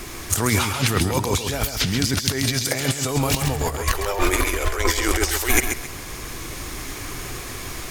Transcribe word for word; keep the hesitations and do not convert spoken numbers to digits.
three hundred local chefs, music stages, and so much more. Quell Media brings you this free